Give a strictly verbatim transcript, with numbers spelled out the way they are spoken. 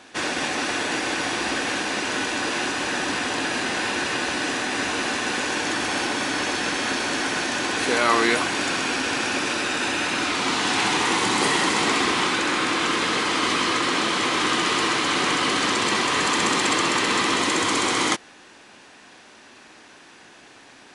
Carrier.